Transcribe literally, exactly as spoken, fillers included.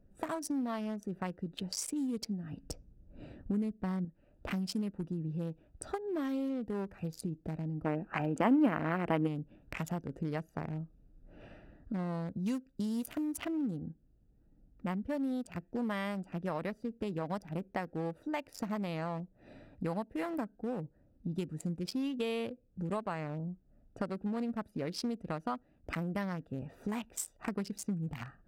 thousand miles if I could just see you tonight. 오늘 밤 당신을 보기 위해 천 마일도 갈 수 있다라는 걸 알잖냐? 라는 가사도 들렸어요. 어, 육이삼삼님. 남편이 자꾸만 자기 어렸을 때 영어 잘했다고 플렉스 하네요. 영어 표현 같고 이게 무슨 뜻이게 물어봐요. 저도 굿모닝 팝스 열심히 들어서 당당하게 플렉스 하고 싶습니다.